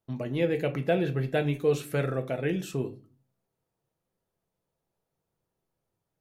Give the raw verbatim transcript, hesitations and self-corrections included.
Compañía de Capitales Británicos Ferrocarril Sud.